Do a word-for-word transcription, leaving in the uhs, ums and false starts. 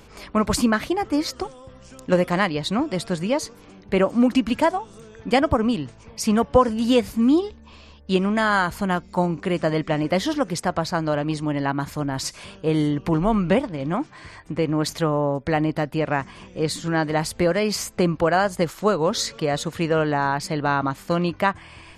Bueno, pues imagínate esto, lo de Canarias, ¿no?, de estos días, pero multiplicado ya no por mil, sino por diez mil y en una zona concreta del planeta. Eso es lo que está pasando ahora mismo en el Amazonas, el pulmón verde, ¿no?, de nuestro planeta Tierra. Es una de las peores temporadas de fuegos que ha sufrido la selva amazónica